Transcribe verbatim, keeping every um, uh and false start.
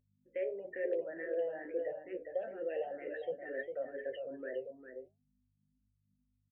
Tècnica anomenada àcid afecta revela l'èxit de les proves de submarí.